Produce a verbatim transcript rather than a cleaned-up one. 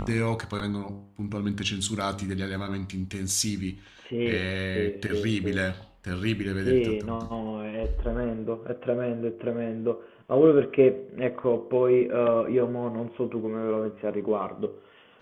video che poi vengono puntualmente censurati, degli allevamenti intensivi. Sì, È sì, sì, terribile, sì. terribile vedere Sì, tanta no, roba. no, è tremendo, è tremendo, è tremendo. Ma proprio perché, ecco, poi eh, io mo non so tu come ve lo pensi al riguardo,